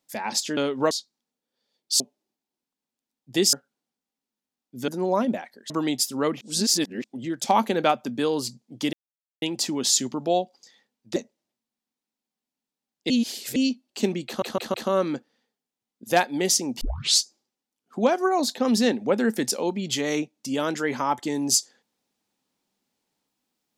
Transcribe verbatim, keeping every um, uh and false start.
faster than the runners. So this than the linebackers. Rubber meets the road. You're talking about the Bills getting to a Super Bowl. That if he can become, become that missing piece, whoever else comes in, whether if it's O B J, DeAndre Hopkins,